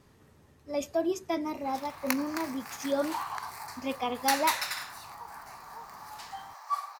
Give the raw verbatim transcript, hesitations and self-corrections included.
La historia está narrada con una dicción recargada